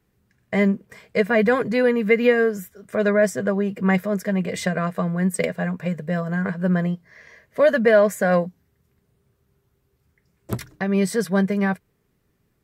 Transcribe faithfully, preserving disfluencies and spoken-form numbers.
And if I don't do any videos for the rest of the week, my phone's going to get shut off on Wednesday if I don't pay the bill. And I don't have the money for the bill. So, I mean, it's just one thing after